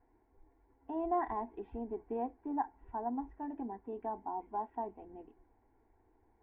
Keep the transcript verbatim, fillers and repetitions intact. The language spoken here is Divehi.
އޭނާ އައިސް އިށީނދެ ދެއަތްތިލަ ފަލަމަސްކަނޑުގެ މަތީގައި ބާއްވައިފައި ދެންނެވި